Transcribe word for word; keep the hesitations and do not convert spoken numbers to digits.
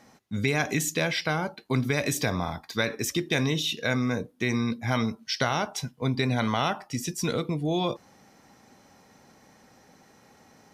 wer ist der Staat und wer ist der Markt? Weil es gibt ja nicht ähm, den Herrn Staat und den Herrn Markt, die sitzen irgendwo